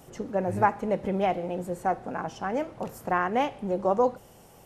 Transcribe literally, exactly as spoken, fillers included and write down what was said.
ću ga nazvati neprimjerenim za sad ponašanjem, od strane njegovog